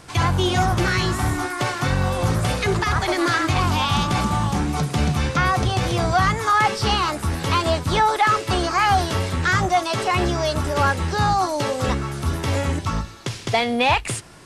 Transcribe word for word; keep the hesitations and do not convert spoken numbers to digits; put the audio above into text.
Daddy of mice and Papa the Mom the Hag. I'll give you one more chance, and if you don't behave, I'm gonna turn you into a goon. The next